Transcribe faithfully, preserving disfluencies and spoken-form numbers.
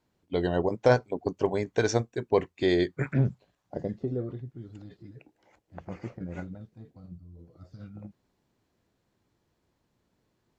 Lo que me cuentas lo encuentro muy interesante porque acá en Chile, por ejemplo, yo soy de Chile, entonces generalmente cuando hacen